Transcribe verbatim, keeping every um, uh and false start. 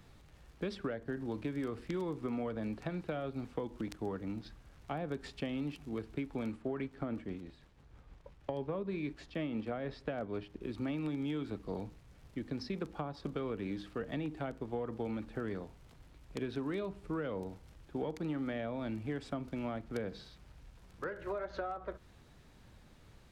This record will give you a few of the more than ten thousand folk recordings I have exchanged with people in forty countries. Although the exchange I established is mainly musical, you can see the possibilities for any type of audible material. It is a real thrill to open your mail and hear something like this. Bridgewater, South